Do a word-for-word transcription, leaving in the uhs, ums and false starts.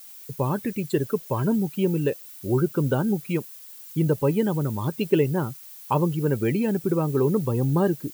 பாட்டு டீச்சருக்கு பணம் முக்கியம் இல்ல, ஒழுக்கம் தான் முக்கியம். இந்த பையன் அவன மாத்திக்கலைன்னா அவங்க இவன வெளிய அனுப்பிடுவாங்களோன்னு பயமா இருக்கு.